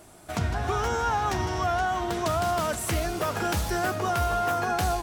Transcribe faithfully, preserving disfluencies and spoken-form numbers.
Sen baqıtlı